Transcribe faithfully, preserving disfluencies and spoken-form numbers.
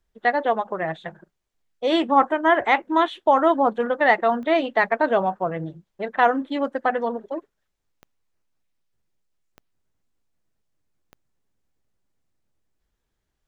টাকা জমা করে আসে না। এই ঘটনার এক মাস পরও ভদ্রলোকের অ্যাকাউন্টে এই টাকাটা জমা পড়েনি। এর কারণ কি হতে পারে বলো তো?